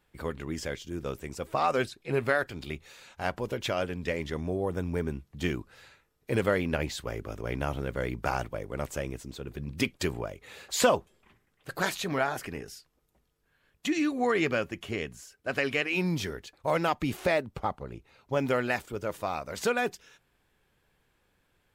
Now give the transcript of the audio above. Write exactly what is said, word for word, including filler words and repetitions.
according to research, to do those things. So fathers inadvertently uh, put their child in danger more than women do. In a very nice way, by the way, not in a very bad way. We're not saying it's some sort of vindictive way. So, the question we're asking is, do you worry about the kids, that they'll get injured or not be fed properly when they're left with their father? So let's